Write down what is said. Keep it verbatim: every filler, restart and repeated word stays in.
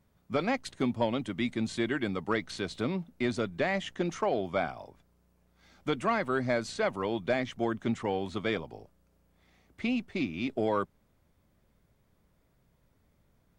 The next component to be considered in the brake system is a dash control valve. The driver has several dashboard controls available. P P, or